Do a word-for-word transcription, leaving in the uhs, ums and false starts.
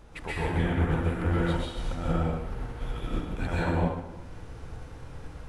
propaganda that perhaps uh, how